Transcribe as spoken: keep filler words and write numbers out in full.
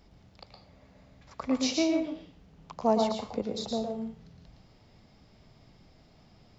включи классику перед сном